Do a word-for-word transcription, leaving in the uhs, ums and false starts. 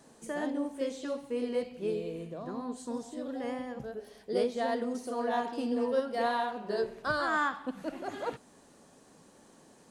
Ça nous fait chauffer les pieds, dansons sur l'herbe. Les jaloux sont là qui nous regardent. Ah